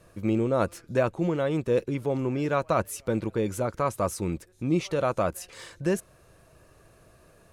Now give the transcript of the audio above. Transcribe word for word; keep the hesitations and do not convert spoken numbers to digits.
Minunat! De acum înainte îi vom numi ratați, pentru că exact asta sunt, niște ratați. Des